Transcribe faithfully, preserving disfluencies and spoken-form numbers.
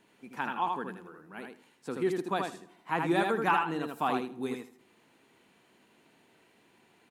get kind of awkward in the room, right? So here's the question. Have you ever gotten in a fight with